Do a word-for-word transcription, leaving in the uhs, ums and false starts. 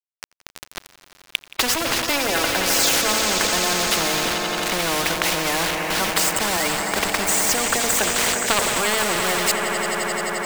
Does it feel as strong an energy field up here? Hard to say, but I can still get some, felt really, really